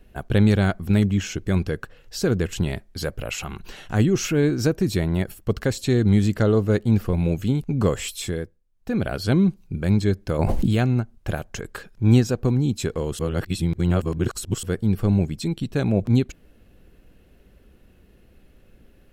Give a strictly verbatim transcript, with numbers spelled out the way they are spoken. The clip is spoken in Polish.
A premiera w najbliższy piątek. Serdecznie zapraszam. A już za tydzień w podcaście musicalowe Info Movie gość. Tym razem będzie to Jan Traczyk. Nie zapomnijcie o solach Info Movie. Dzięki temu nie